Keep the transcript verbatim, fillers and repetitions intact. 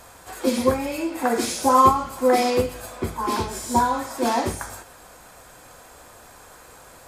is wearing her soft gray uh, lounge dress.